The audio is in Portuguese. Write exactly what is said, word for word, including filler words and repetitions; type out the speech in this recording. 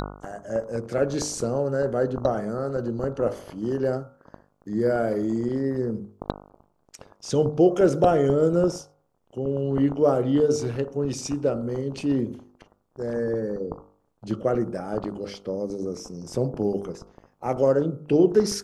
É, é tradição, né? Vai de baiana, de mãe para filha. E aí são poucas baianas com iguarias reconhecidamente de qualidade, gostosas assim. São poucas. Agora, em toda